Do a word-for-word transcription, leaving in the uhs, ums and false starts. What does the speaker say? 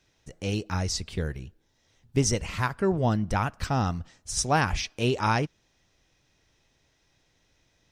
A I security. Visit HackerOne.com slash AI.